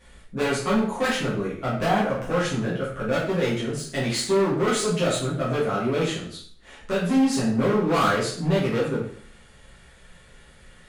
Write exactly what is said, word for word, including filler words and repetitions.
There's unquestionably a bad apportionment of productive agents and a still worse adjustment of their valuations, but these in no wise negative the